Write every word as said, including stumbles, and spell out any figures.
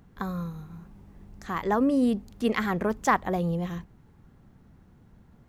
อ่าค่ะแล้วมีกินอาหารรสจัดอะไรอย่างงี้ไหมคะ